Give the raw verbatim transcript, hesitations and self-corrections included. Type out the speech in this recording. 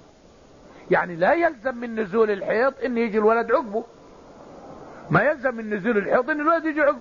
يعني لا يلزم من نزول الحيض ان يجي الولد عقبه، ما يلزم من نزول الحيض ان الولد يجي عقبه.